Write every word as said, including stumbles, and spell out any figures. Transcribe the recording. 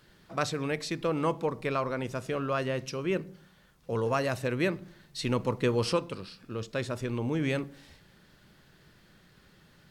Va a ser un éxito no porque la organización lo haya hecho bien o lo vaya a hacer bien, sino porque vosotros lo estáis haciendo muy bien.